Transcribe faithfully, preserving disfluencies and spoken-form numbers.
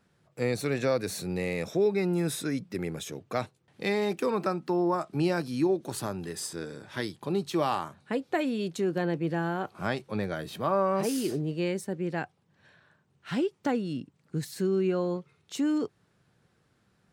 えー、それじゃあですね、方言ニュースいってみましょうか。えー、今日の担当は宮城陽子さんです。はい、こんにちは。はい、たい中がなびら。はい、お願いします。はい、うにげさびら。はい、たいぐすうよ中